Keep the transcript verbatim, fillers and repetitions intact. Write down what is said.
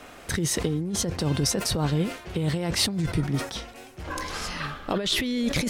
Actrice et initiateur de cette soirée et réaction du public. Alors bah, je suis Christine